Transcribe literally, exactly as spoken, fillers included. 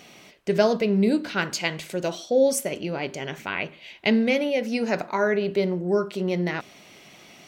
developing new content for the holes that you identify. And many of you have already been working in that.